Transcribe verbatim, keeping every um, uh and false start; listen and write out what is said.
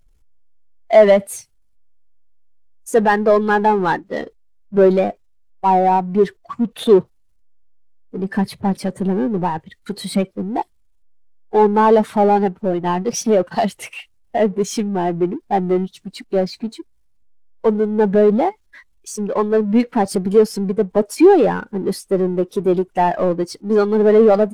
Evet. İşte bende onlardan vardı. Böyle bayağı bir kutu. Hani kaç parça hatırlamıyorum da bayağı bir kutu şeklinde. Onlarla falan hep oynardık, şey yapardık. Kardeşim var benim, benden üç buçuk yaş küçük. Onunla böyle, şimdi onları büyük parça biliyorsun bir de batıyor ya, hani üstlerindeki delikler olduğu için. Biz onları böyle yola